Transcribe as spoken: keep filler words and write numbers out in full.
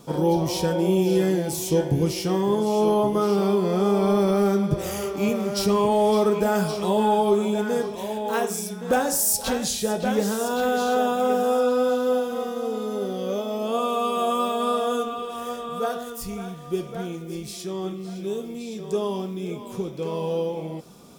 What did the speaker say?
روشنی صبح و شامند این چارده آینه از بس که شبیهند وقتی ببینیشان نمیدانی کدام